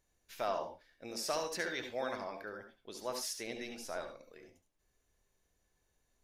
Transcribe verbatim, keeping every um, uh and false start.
fell, and the solitary horn honker was left standing silently.